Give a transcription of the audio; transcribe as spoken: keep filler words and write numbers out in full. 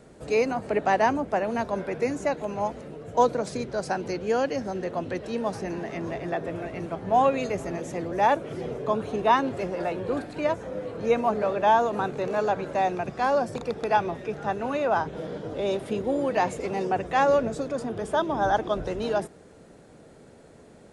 Que nos preparamos para una competencia como otros hitos anteriores, donde competimos en, en, en, la, en los móviles, en el celular, con gigantes de la industria, y hemos logrado mantener la mitad del mercado, así que esperamos que esta nueva eh, figuras en el mercado, nosotros empezamos a dar contenido.